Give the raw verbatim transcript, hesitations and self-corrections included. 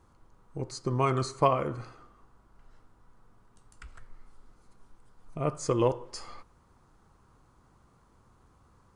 What's the minus five? That's a lot.